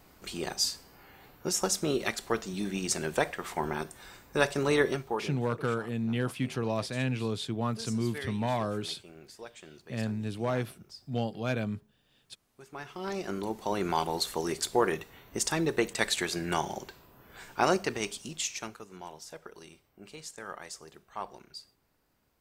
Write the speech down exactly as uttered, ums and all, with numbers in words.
P S This lets me export the U Vs in a vector format that I can later import. A worker in near future Los Angeles who wants to move to Mars, and his wife won't let him. With my high and low poly models fully exported, it's time to bake textures in Nald. I like to bake each chunk of the model separately in case there are isolated problems.